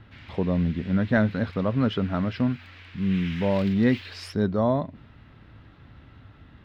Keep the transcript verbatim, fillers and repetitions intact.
خدا میگه. اینا که اختلاف نداشتن، همشون با یک صدا